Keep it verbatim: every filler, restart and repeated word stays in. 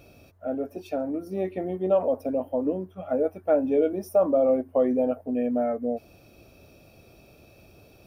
البته چند روزیه که میبینم آتنا خانوم تو حیاط پنجره نیستن برای پاییدن خونه مردم.